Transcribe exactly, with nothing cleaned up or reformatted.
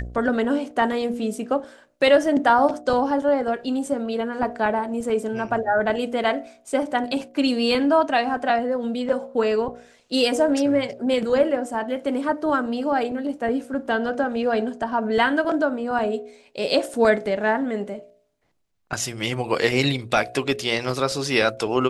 por lo menos están ahí en físico, pero sentados todos alrededor y ni se miran a la cara, ni se dicen una Mm, palabra literal, se están escribiendo otra vez a través de un videojuego y eso a mí sí. me, me duele, o sea, le tenés a tu amigo ahí, no le estás disfrutando a tu amigo ahí, no estás hablando con tu amigo ahí, eh, es fuerte, realmente. Así mismo, es el impacto que tiene en nuestra sociedad, todo lo